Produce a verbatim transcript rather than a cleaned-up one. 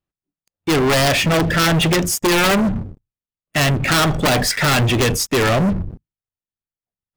irrational conjugates theorem and complex conjugates theorem.